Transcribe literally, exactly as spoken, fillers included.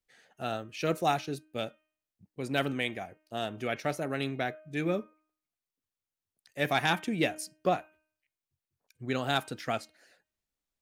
Um, showed flashes, but was never the main guy. Um, do I trust that running back duo? If I have to, yes. But we don't have to trust